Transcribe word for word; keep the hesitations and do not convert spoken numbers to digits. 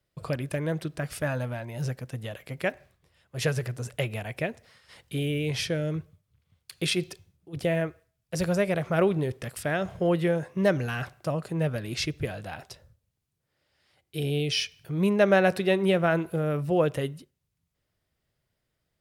takarítani, nem tudták felnevelni ezeket a gyerekeket, vagy ezeket az egereket, és, és itt ugye ezek az egerek már úgy nőttek fel, hogy nem láttak nevelési példát. És mindemellett ugye nyilván volt egy